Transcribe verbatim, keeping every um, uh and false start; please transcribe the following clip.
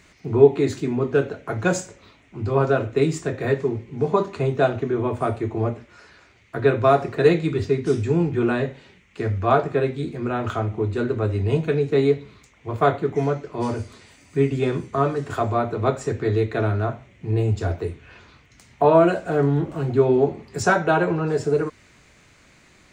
गो कि इसकी मुद्दत अगस्त दो हज़ार तेईस तक है, तो बहुत खींचतान के वफाकी हुकूमत अगर बात करेगी भी सही तो जून जुलाई के बात करेगी। इमरान खान को जल्दबाजी नहीं करनी चाहिए वफाकी हुकूमत, और पी डी एम आम इंतखाबात वक्त से पहले कराना नहीं चाहते। और जो इसाक डार है उन्होंने सदर